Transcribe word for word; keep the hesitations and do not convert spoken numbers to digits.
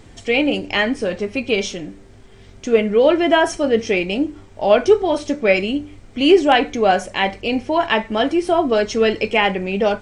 training and certification. To enroll with us for the training or to post a query, please write to us at info at multisoft virtual academy dot com.